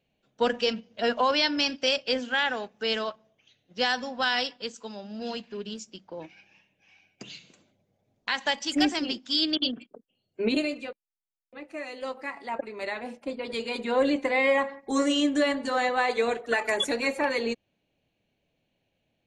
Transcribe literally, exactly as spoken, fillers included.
porque eh, obviamente es raro, pero ya Dubái es como muy turístico. Hasta chicas sí, en sí. bikini. Miren, yo me quedé loca la primera vez que yo llegué. Yo literal era un indio en Nueva York, la canción esa de